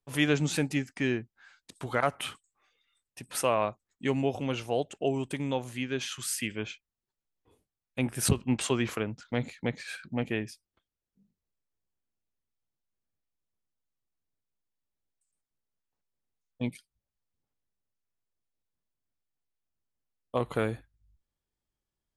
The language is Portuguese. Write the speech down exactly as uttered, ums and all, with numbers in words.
vidas no sentido que, tipo, gato, tipo, sei lá, eu morro mas volto, ou eu tenho nove vidas sucessivas, em que sou uma pessoa diferente. Como é que, como é que, como é que é isso? Em que- Ok.